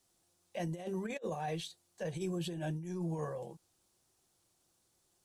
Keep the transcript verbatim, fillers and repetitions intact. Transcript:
and then realized that he was in a new world.